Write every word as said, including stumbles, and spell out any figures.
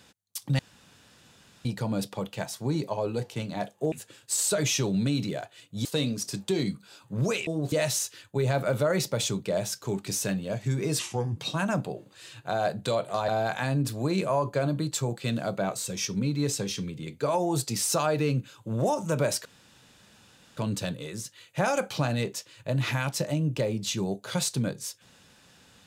E-commerce podcast, we are looking at all social media things to do with. Yes, we have a very special guest called Ksenia, who is from Planable dot i o, uh, and we are going to be talking about social media, social media goals, deciding what the best content is, how to plan it, and how to engage your customers.